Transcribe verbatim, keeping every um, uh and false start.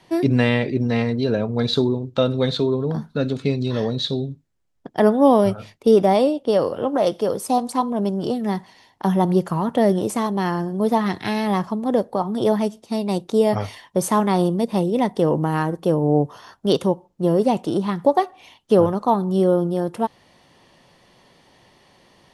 Inna Inna với lại ông Quang Su luôn, tên Quang Su luôn đúng không, tên trong phim như là Quang Su. À, đúng rồi, À, thì đấy kiểu lúc đấy kiểu xem xong rồi mình nghĩ rằng là ờ, làm gì có trời, nghĩ sao mà ngôi sao hạng A là không có được có người yêu hay hay này kia. à, Rồi sau này mới thấy là kiểu mà kiểu nghệ thuật giới giải trí Hàn Quốc ấy, kiểu à. nó còn nhiều nhiều